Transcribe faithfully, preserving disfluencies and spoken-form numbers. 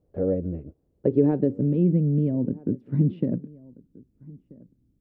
They're ending. Like you have this amazing meal that's this friendship.